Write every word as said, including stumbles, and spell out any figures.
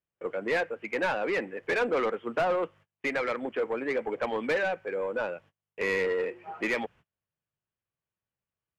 candidato, así que nada, bien, esperando los resultados, sin hablar mucho de política porque estamos en veda, pero nada, eh, diríamos